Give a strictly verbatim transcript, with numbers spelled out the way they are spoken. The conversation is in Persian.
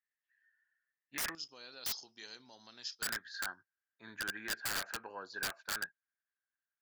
یه روز باید از خوبی‌های مامانش بنویسم. اینجوری یه طرفه به قاضی رفتنه.